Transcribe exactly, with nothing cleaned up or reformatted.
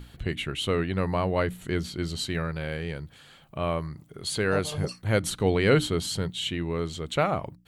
picture. So, you know, my wife is, is a C R N A, and um, Sarah's had, had scoliosis since she was a child.